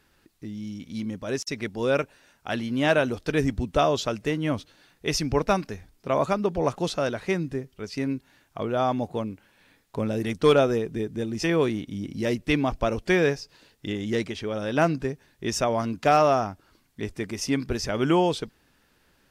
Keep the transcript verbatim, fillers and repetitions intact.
y, y me parece que poder alinear a los tres diputados salteños es importante, trabajando por las cosas de la gente. Recién hablábamos con, con la directora de, de, del liceo y, y, y hay temas para ustedes y, y hay que llevar adelante esa bancada este, que siempre se habló. Se...